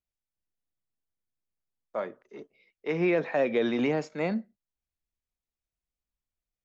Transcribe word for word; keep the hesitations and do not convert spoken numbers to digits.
طيب، ايه إيه هي الحاجة اللي ليها اسنان